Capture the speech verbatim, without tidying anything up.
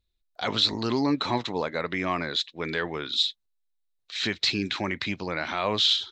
I was a little uncomfortable, I got to be honest, when there was fifteen, twenty people in a house